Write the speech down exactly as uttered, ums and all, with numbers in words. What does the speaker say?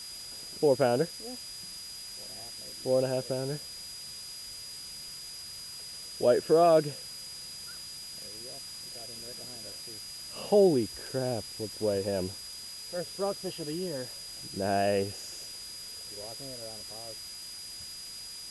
Four pounder? Yeah. Four and a half pounder. White frog. There you go. We got him right behind us too. Holy crap, let's weigh him. First frogfish of the year. Nice. You walking it around the pause?